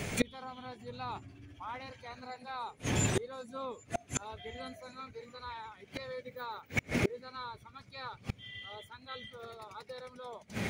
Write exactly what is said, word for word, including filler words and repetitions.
సీతారామరాజు జిల్లా పాడేరు కేంద్రంగా ఈరోజు గిరిజన సంఘం, గిరిజన ఐక్య వేదిక, గిరిజన సమాఖ్య సంఘాల ఆధ్వర్యంలో